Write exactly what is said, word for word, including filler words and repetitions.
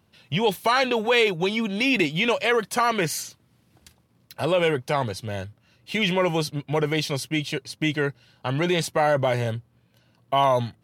You will find a way when you need it. You know, Eric Thomas. I love Eric Thomas, man. Huge motiv- motivational speaker. Speaker. I'm really inspired by him. Um,